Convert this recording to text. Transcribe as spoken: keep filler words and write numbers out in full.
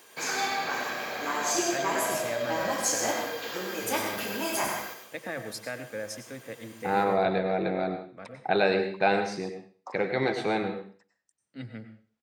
Deja de buscar el pedacito y te, y te Ah, vale, vale, vale. ¿vale? A la distancia. Creo que me suena. Ujú.